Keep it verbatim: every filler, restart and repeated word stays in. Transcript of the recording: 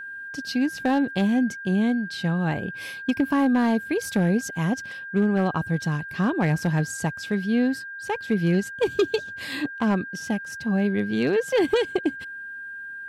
to choose from and enjoy. You can find my free stories at ruan willow author dot com, where I also have sex reviews, sex reviews, um, sex toy reviews,